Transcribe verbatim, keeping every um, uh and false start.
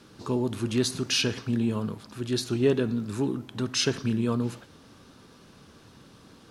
Około dwudziestu trzech milionów, dwudziestu jeden do trzech milionów